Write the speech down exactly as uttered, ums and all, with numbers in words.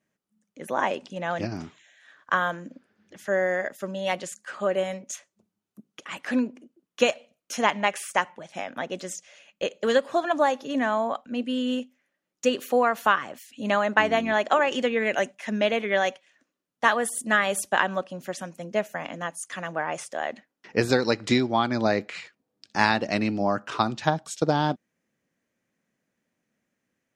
is like, you know, and yeah. um, for, for me, I just couldn't, I couldn't get to that next step with him. Like it just, it, it was equivalent of like, you know, maybe date four or five, you know, and by mm-hmm. then you're like, all right, either you're like committed or you're like, that was nice, but I'm looking for something different. And that's kind of where I stood. Is there like, do you want to like add any more context to that?